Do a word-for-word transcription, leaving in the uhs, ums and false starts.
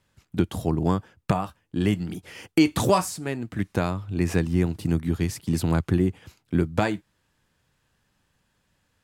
de trop loin par l'ennemi. Et trois semaines plus tard, les Alliés ont inauguré ce qu'ils ont appelé le bypass